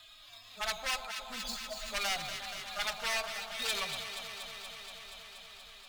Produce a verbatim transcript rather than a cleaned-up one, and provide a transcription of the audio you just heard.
par rapport à la politique scolaire, par rapport à l'homme.